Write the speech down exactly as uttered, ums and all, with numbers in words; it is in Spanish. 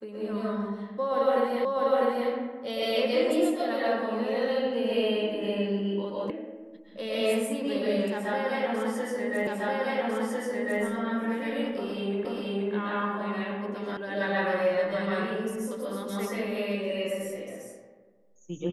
opinión, porque, porque eh, he visto que la comida del, de- del hotel es nivel café, no sé si ustedes, café, no sé si ustedes van a preferir ir, ir a comer un poquito más la, la variedad de mariscos, no sé qué, qué deseas. Sí, yo